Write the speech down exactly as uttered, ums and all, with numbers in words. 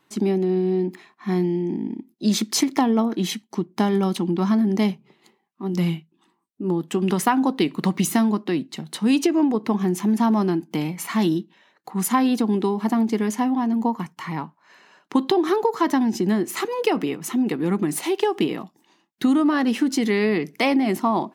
지면은 한 이십칠 달러, 이십구 달러 정도 하는데 어, 네. 뭐 좀 더 싼 것도 있고 더 비싼 것도 있죠. 저희 집은 보통 한 삼, 사만 원대 사이, 그 사이 정도 화장지를 사용하는 것 같아요. 보통 한국 화장지는 삼 겹이에요. 삼 겹. 여러분 세 겹이에요. 두루마리 휴지를 떼내서